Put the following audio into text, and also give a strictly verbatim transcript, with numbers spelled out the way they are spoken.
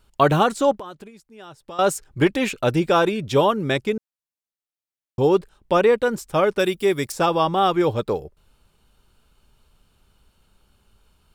અઢારસો પાંત્રીસની આસપાસ, બ્રિટિશ અધિકારી જ્હોન મેકિનન ધોધ પર્યટન સ્થળ તરીકે વિકસાવવામાં આવ્યો હતો.